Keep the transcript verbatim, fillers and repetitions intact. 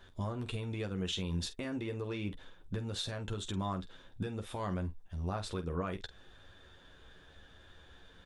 On came the other machines, Andy in the lead, then the Santos Dumont, then the Farman, and lastly the Wright.